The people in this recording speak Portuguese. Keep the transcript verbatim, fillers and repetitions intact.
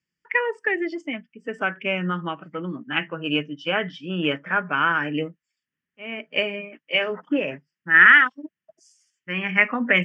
Aquelas coisas de sempre que você sabe que é normal para todo mundo, né, correria do dia a dia, trabalho, é é é o que é. Mas vem a recompensa.